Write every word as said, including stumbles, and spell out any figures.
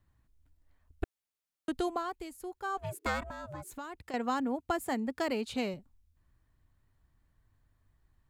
ઋતુમાં તે સૂકા વિસ્તારમાં વસવાટ કરવાનું પસંદ કરે છે.